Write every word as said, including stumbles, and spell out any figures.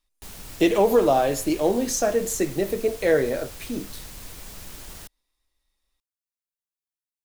It overlies the only cited significant area of peat.